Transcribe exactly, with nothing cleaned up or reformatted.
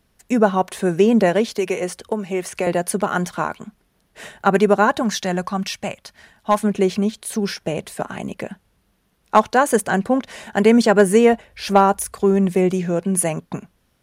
überhaupt für wen der Richtige ist, um Hilfsgelder zu beantragen. Aber die Beratungsstelle kommt spät, hoffentlich nicht zu spät für einige. Auch das ist ein Punkt, an dem ich aber sehe, Schwarz-Grün will die Hürden senken.